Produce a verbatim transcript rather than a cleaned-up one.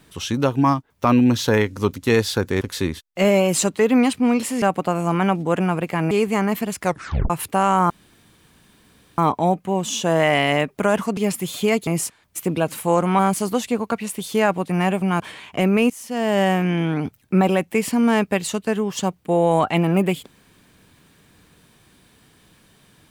στο Σύνταγμα, φτάνουμε σε εκδοτικές εταιρείες. Ε, Σωτήρη, μιας που μίλησες από τα δεδομένα που μπορεί να βρει κανείς, ήδη ανέφερες κάποια από αυτά, όπως ε, προέρχονται για στοιχεία και στην πλατφόρμα. Σας δώσω και εγώ κάποια στοιχεία από την έρευνα. Εμείς ε, μελετήσαμε περισσότερους από ενενήντα